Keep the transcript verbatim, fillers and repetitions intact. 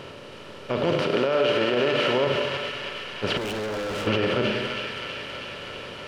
Par contre, là, je vais y aller, tu vois, parce que j'ai, euh, faut que j'aille près.